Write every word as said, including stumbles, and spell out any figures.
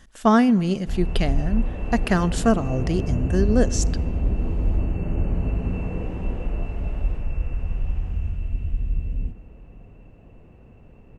Find me, if you can, a Count Ferraldi in the list.